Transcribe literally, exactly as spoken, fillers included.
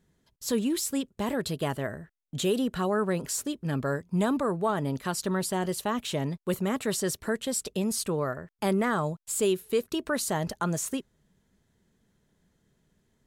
so you sleep better together. J D Power ranks Sleep Number number one in customer satisfaction with mattresses purchased in-store. And now, save fifty percent on the Sleep...